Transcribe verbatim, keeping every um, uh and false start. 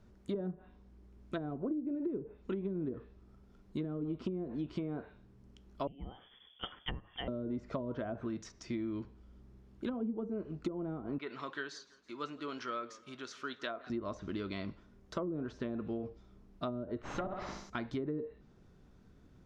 Yeah. Uh, what are you gonna do? What are you gonna do? You know, you can't, you can't, uh, these college athletes to, you know, he wasn't going out and getting hookers. He wasn't doing drugs. He just freaked out because he lost a video game. Totally understandable. Uh, it sucks. I get it.